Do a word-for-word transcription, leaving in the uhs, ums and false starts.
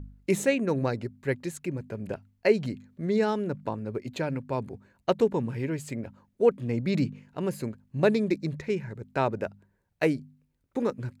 ꯏꯁꯩ-ꯅꯣꯡꯃꯥꯏꯒꯤ ꯄ꯭ꯔꯦꯛꯇꯤꯁꯀꯤ ꯃꯇꯝꯗ ꯑꯩꯒꯤ ꯃꯤꯌꯥꯝꯅ ꯄꯥꯝꯅꯕ ꯏꯆꯥꯅꯨꯄꯥꯕꯨ ꯑꯇꯣꯞꯄ ꯃꯍꯩꯔꯣꯏꯁꯤꯡꯅ ꯑꯣꯠ-ꯅꯩꯕꯤꯔꯤ ꯑꯃꯁꯨꯡ ꯃꯅꯤꯡꯗ ꯏꯟꯊꯩ ꯍꯥꯏꯕ ꯇꯥꯕꯗ ꯑꯩ ꯄꯨꯡꯉꯛ-ꯉꯛꯈꯤ ꯫